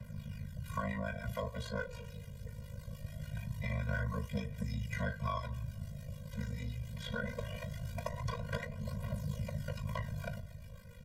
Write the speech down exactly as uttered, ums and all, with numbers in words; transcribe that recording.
frame it and focus it, and I rotate the tripod to the screen.